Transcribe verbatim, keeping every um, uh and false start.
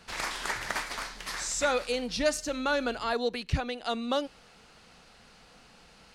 So in just a moment, I will be coming among